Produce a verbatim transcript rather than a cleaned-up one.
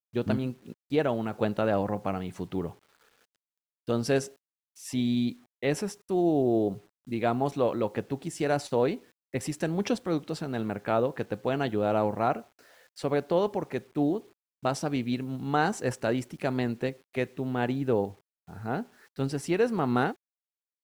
Yo también mm. quiero una cuenta de ahorro para mi futuro. Entonces, si ese es tu, digamos, lo, lo que tú quisieras hoy, existen muchos productos en el mercado que te pueden ayudar a ahorrar, sobre todo porque tú vas a vivir más estadísticamente que tu marido. Ajá. Entonces, si eres mamá,